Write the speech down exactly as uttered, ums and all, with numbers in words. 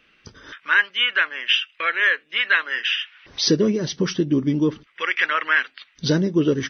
من دیدمش. آره دیدمش. صدایی از پشت دوربین گفت برو کنار مرد. زن گزارش